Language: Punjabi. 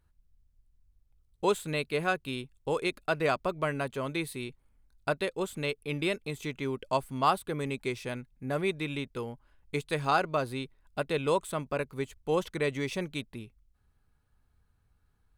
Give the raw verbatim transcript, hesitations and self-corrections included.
ਉਸ ਨੇ ਕਿਹਾ ਕਿ ਉਹ ਇੱਕ ਅਧਿਆਪਕ ਬਣਨਾ ਚਾਹੁੰਦੀ ਸੀ ਅਤੇ ਉਸ ਨੇ Indian institute of mass communication, ਨਵੀਂ ਦਿੱਲੀ ਤੋਂ ਇਸ਼ਤਿਹਾਰਬਾਜ਼ੀ ਅਤੇ ਲੋਕ ਸੰਪਰਕ ਵਿੱਚ ਪੋਸਟ ਗ੍ਰੈਜੂਏਸ਼ਨ ਕੀਤੀ।